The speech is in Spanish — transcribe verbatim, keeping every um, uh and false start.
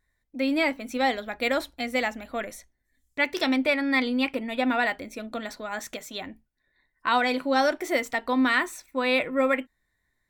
La línea defensiva de los Vaqueros es de las mejores. Prácticamente era una línea que no llamaba la atención con las jugadas que hacían. Ahora, el jugador que se destacó más fue Robert